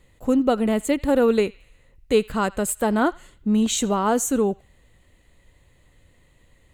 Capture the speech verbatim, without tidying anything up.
खून बघण्याचे ठरवले. ते खात असताना मी श्वास रोख